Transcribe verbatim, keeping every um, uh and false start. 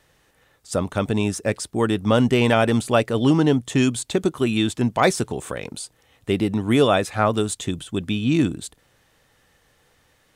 Some companies exported mundane items like aluminum tubes typically used in bicycle frames. They didn't realize how those tubes would be used.